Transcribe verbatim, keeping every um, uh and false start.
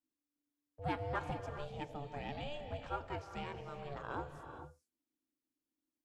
We have nothing to be here for, really. We can't go see anyone we love.